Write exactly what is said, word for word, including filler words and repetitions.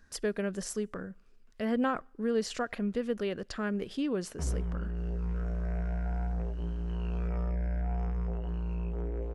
spoken of the sleeper. It had not really struck him vividly at the time that he was the sleeper.